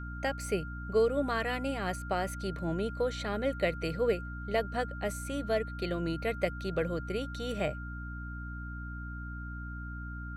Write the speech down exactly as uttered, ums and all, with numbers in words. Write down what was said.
तब से, गोरुमारा ने आसपास की भूमि को शामिल करते हुए लगभग अस्सी वर्ग किलोमीटर तक की बढ़ोतरी की है।